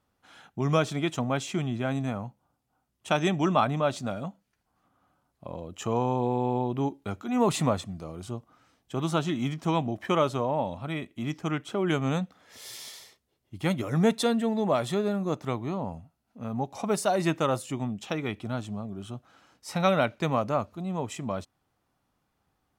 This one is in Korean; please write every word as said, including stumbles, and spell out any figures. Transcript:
물 마시는 게 정말 쉬운 일이 아니네요. 차디는 물 많이 마시나요? 어, 저도 끊임없이 마십니다. 그래서 저도 사실 이 리터가 목표라서 하루에 이 리터를 채우려면은 이게 한 열 몇 잔 정도 마셔야 되는 것 같더라고요. 뭐 컵의 사이즈에 따라서 조금 차이가 있긴 하지만 그래서 생각날 때마다 끊임없이 마시